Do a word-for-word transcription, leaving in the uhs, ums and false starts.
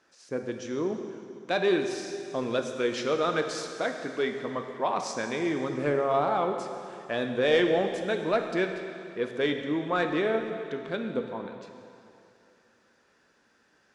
said the Jew. "That is, unless they should unexpectedly come across any when they are out, and they won't neglect it. If they do, my dear, depend upon it."